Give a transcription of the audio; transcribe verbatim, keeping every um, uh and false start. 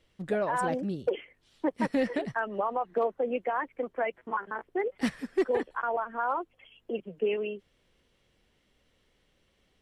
girls um, like me. A mom of girls, so you guys can pray for my husband because our house is very